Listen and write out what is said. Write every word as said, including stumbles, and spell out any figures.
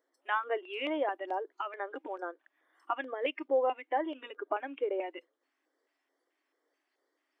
நாங்கள் ஏழையாதலால் அவன் அங்கு போனான். அவன் மலைக்கு போகாவிட்டால் எங்களுக்கு பணம் கிடையாது.